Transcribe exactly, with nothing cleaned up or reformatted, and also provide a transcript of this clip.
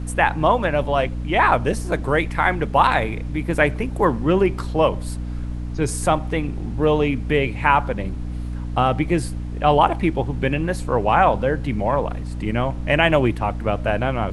it's that moment of like, yeah, this is a great time to buy because I think we're really close to something really big happening. Uh, because a lot of people who've been in this for a while, they're demoralized, you know? And I know we talked about that, and I'm not